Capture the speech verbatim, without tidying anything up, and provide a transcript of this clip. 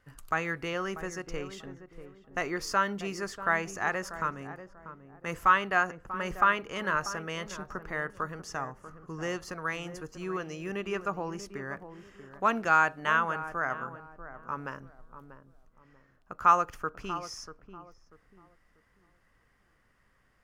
by your daily visitation, that your Son, Jesus Christ, at his coming, may find us, may find in us a mansion prepared for himself, who lives and reigns with you in the unity of the Holy Spirit, one God, now and forever. Amen. A collect for peace.